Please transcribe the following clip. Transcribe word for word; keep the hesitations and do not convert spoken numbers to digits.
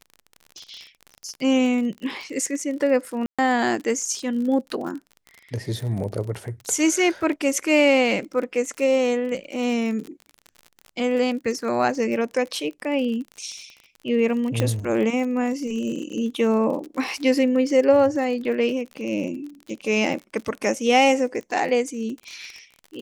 Eh, es que siento que fue una decisión mutua. Decisión mutua, perfecto. Sí, sí, porque es que, porque es que él, eh, él empezó a seguir otra chica y, y hubieron muchos mm. problemas y, y yo, yo soy muy celosa y yo le dije que, que, que, que porque hacía eso, que tales y, y